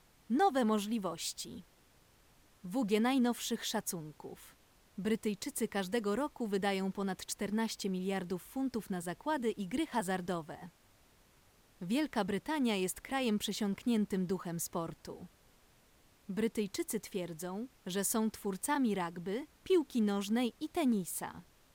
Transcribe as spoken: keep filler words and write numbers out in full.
Nowe możliwości. W G najnowszych szacunków. Brytyjczycy każdego roku wydają ponad czternaście miliardów funtów na zakłady i gry hazardowe. Wielka Brytania jest krajem przesiąkniętym duchem sportu. Brytyjczycy twierdzą, że są twórcami rugby, piłki nożnej i tenisa.